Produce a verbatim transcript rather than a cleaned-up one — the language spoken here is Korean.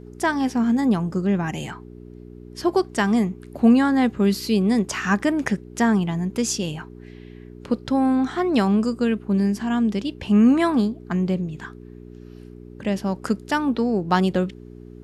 소극장에서 하는 연극을 말해요. 소극장은 공연을 볼 수 있는 작은 극장이라는 뜻이에요. 보통 한 연극을 보는 사람들이 백 명이 안 됩니다. 그래서 극장도 많이 넓